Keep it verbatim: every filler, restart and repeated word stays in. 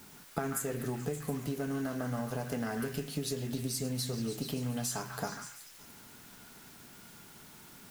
Panzergruppe compivano una manovra a tenaglia che chiuse le divisioni sovietiche in una sacca.